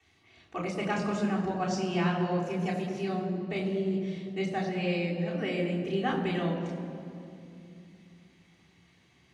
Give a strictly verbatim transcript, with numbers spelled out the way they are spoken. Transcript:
Porque este casco suena un poco así a algo ciencia ficción, peli de estas de, ¿no? de, de intriga, pero